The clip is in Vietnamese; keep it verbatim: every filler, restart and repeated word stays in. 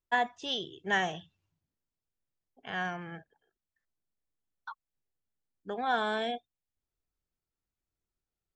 À, chị này, à, đúng rồi.